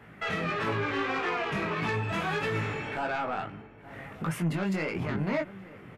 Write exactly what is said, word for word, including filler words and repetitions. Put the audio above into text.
Karawan. Gospodin Đorđe, ja ne